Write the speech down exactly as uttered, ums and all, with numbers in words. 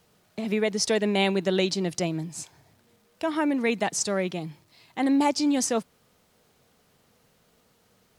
Have you read the story of the man with the legion of demons? Go home and read that story again. And imagine yourself